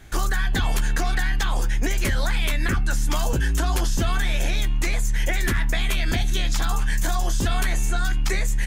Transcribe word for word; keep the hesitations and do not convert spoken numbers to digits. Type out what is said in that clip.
Close that door, close that door. Nigga letting out the smoke. Told Shorty hit this, and I bet it make it choke. Told Shorty suck this,